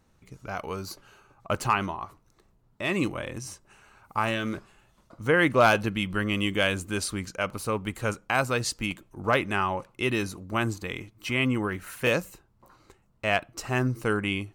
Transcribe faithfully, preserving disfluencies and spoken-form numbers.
That was a time off. Anyways, I am very glad to be bringing you guys this week's episode because as I speak right now, it is Wednesday, January fifth at ten thirty